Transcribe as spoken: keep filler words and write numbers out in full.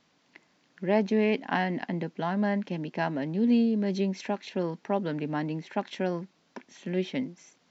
graduate unemployment can become a newly emerging structural problem demanding structural solutions